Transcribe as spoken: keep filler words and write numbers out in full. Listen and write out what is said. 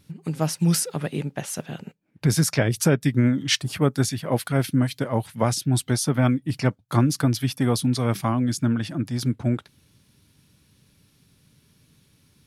und was muss aber eben besser werden. Das ist gleichzeitig ein Stichwort, das ich aufgreifen möchte, auch was muss besser werden. Ich glaube, ganz, ganz wichtig aus unserer Erfahrung ist nämlich an diesem Punkt,